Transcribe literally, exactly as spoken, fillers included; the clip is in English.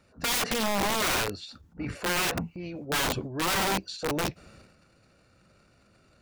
thirteen years before he was really selected.